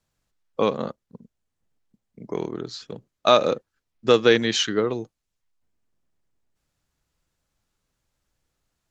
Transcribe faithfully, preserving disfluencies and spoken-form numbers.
Oh, nunca vou ver esse filme. Ah, da Danish Girl.